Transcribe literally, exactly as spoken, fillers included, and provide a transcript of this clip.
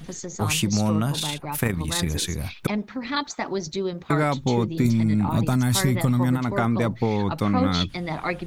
ο χειμώνας φεύγει σιγά σιγά. Πέρα από την, όταν άρχισε η οικονομία να ανακάμπτει από τον